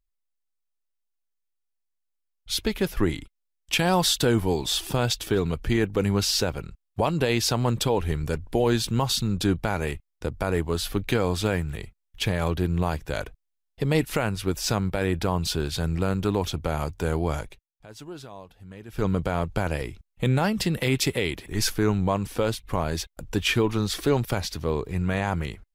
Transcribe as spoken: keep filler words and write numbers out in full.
Speaker three. Charles Stovall's first film appeared when he was seven. One day someone told him that boys mustn't do ballet, that ballet was for girls only. Charles didn't like that. He made friends with some ballet dancers and learned a lot about their work. As a result, he made a film about ballet. In nineteen eighty-eight, his film won first prize at the Children's Film Festival in Miami.